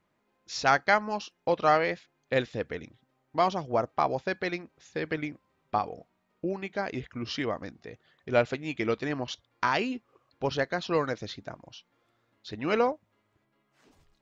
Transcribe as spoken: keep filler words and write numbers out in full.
Sacamos otra vez el Zeppelin. Vamos a jugar pavo Zeppelin, Zeppelin, pavo. Única y exclusivamente. El alfeñique lo tenemos ahí por si acaso lo necesitamos. Señuelo.